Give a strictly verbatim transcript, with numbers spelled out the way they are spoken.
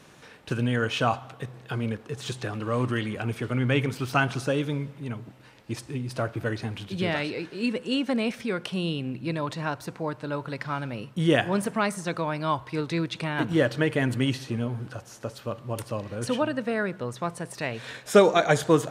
to the nearest shop, it, I mean, it, it's just down the road really. And if you're going to be making a substantial saving, you know, you, you start to be very tempted to yeah, do that. Yeah, even, even if you're keen, you know, to help support the local economy. Yeah. Once the prices are going up, you'll do what you can. Yeah, to make ends meet, you know, that's that's what, what it's all about. So what are the variables? What's at stake? So I, I suppose